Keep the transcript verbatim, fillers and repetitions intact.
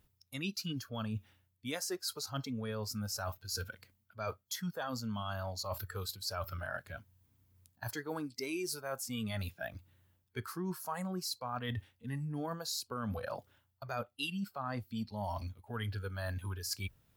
In eighteen twenty, the Essex was hunting whales in the South Pacific, about two thousand miles off the coast of South America. After going days without seeing anything, the crew finally spotted an enormous sperm whale, about eighty-five feet long, according to the men who had escaped.